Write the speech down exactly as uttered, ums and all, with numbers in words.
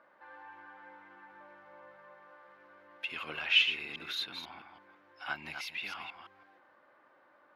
puis relâchez doucement en expirant.